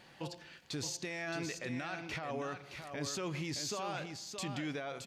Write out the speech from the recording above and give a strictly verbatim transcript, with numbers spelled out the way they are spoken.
to stand and not cower, and so he sought to do that